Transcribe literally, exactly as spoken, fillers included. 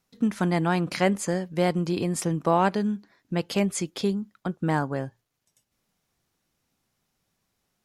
Von der neuen Grenze werden die Inseln Borden, Mackenzie King und Melville.